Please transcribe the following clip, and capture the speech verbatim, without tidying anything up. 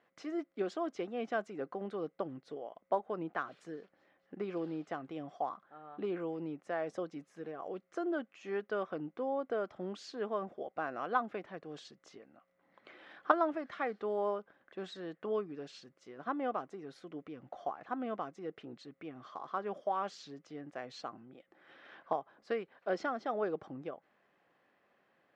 其实有时候检验一下自己的工作的动作，包括你打字，例如你讲电话，嗯、例如你在收集资料，我真的觉得很多的同事或伙伴啊，浪费太多时间了。他浪费太多就是多余的时间，他没有把自己的速度变快，他没有把自己的品质变好，他就花时间在上面。好、哦，所以呃，像像我有个朋友，